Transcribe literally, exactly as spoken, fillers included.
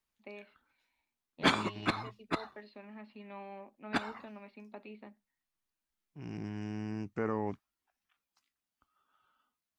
Entonces, eh, ese tipo de personas así no, no me gustan, no me simpatizan. Mm, pero